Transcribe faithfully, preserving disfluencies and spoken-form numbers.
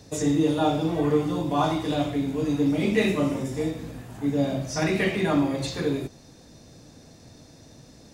செய்து எல்லா விதமும் ஒரு இதுவும் பாதிக்கலை அப்படிங்கும்போது இதை மெயின்டைன் பண்ணுறதுக்கு இதை சரி கட்டி நாம் வச்சுக்கிறது